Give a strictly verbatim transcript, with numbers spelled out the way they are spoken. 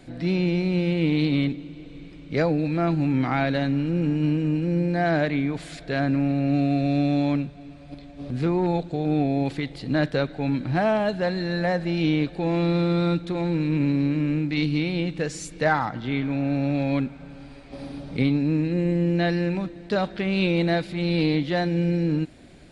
الدين يوم هم على النار يفتنون ذوقوا فتنتكم هذا الذي كنتم به تستعجلون إن المتقين في جنة